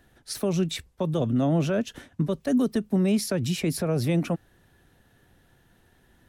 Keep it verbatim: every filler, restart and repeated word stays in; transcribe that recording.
stworzyć podobną rzecz, bo tego typu miejsca dzisiaj coraz większą